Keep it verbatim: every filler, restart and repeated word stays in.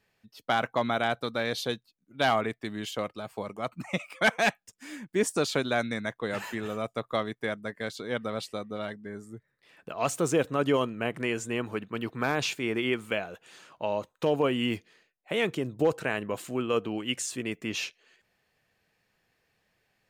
egy pár kamerát oda, és egy reality műsort leforgatnék, mert biztos, hogy lennének olyan pillanatok, amit érdekes, érdemes lenne megnézni. De azt azért nagyon megnézném, hogy mondjuk másfél évvel a tavalyi helyenként botrányba fulladó Xfinity is